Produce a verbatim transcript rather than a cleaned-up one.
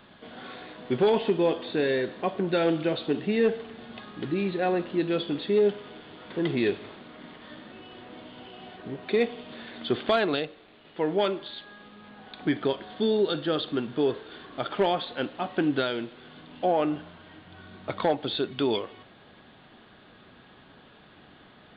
We've also got uh, up and down adjustment here, with these Allen key adjustments here and here. Okay, so finally, for once, we've got full adjustment both across and up and down on a composite door.